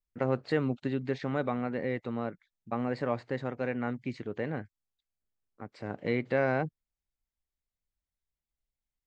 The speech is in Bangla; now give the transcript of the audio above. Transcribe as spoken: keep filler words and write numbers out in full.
ওটা হচ্ছে মুক্তিযুদ্ধের সময় বাংলাদেশ তোমার বাংলাদেশের অস্থায়ী সরকারের নাম কি ছিল, তাই না? আচ্ছা, এইটা